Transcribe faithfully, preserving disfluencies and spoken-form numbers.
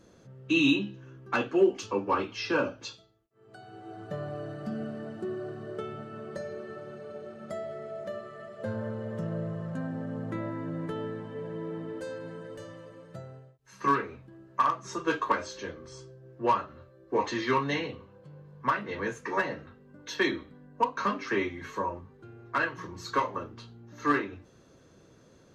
E. I bought a white shirt. Three. Answer the questions. One. What is your name? My name is Glenn. Two. What country are you from? I'm from Scotland. Three.